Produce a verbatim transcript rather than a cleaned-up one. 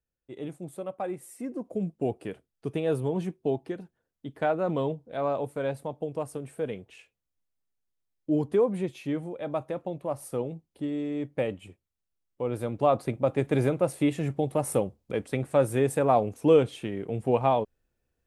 Ele funciona parecido com pôquer. Tu tem as mãos de pôquer e cada mão ela oferece uma pontuação diferente. O teu objetivo é bater a pontuação que pede. Por exemplo, ah, tu tem que bater trezentas fichas de pontuação. Daí tu tem que fazer, sei lá, um flush, um full house.